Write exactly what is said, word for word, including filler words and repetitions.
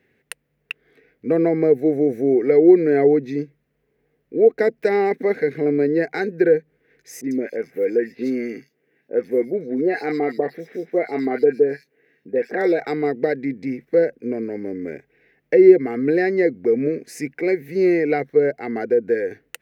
Nɔnɔme vovovo le wo nɔewo dzi. Wo katã ƒe xexlẽme nye adre si me eve le dzĩe, eve bubu nye amakpaƒuƒu ƒe amadede, ɖeka le amakpaɖiɖi ƒe nɔnɔme me eye mamlɛa nye gbemu si klẽ vie la ƒe amadede.